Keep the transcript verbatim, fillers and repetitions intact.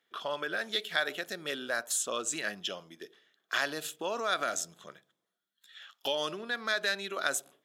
کاملا یک حرکت ملت سازی انجام میده. الفبا رو عوض میکنه. قانون مدنی رو از